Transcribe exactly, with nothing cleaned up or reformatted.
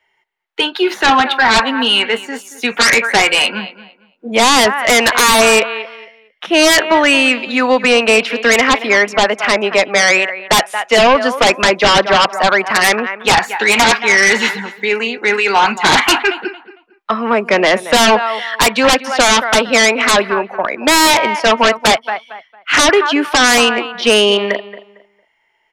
Thank you so much for having me. This is super exciting. Yes, and I can't believe you will be engaged for three and a half years by the time you get married. That's still just like my jaw drops every time. Yes, three and a half years is a really, really long time. Oh my goodness. So I do like to start off by hearing how you and Corey met and so forth, but how did you find Jane